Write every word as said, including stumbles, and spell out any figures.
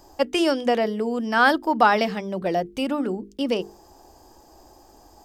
ಪ್ರತಿಯೊಂದರಲ್ಲೂ ನಾಲ್ಕು ಬಾಳೆಹಣ್ಣುಗಳ ತಿರುಳು ಇವೆ.